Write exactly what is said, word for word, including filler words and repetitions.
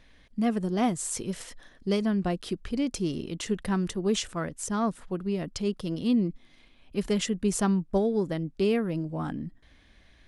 Nevertheless, if, led on by cupidity, it should come to wish for itself what we are taking in, if there should be some bold and daring one,